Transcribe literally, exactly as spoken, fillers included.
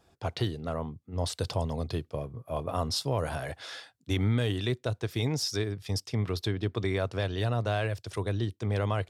parti när de måste ta någon typ av, av ansvar här. Det är möjligt att det finns, det finns Timbro-studier på det, att väljarna där efterfrågar lite mer av marknaden